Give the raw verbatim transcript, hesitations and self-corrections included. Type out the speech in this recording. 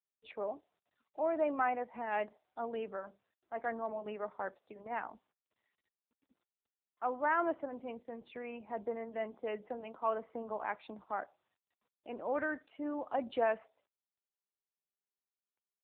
neutral, or they might have had a lever like our normal lever harps do now. Around the seventeenth century had been invented something called a single action harp in order to adjust